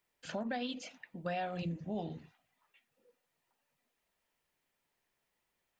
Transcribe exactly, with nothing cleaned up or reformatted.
Forbade wearing wool.